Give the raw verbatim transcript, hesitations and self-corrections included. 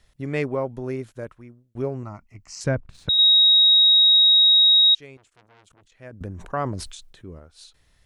You may well believe that we will not accept exchange for those which had been promised to us.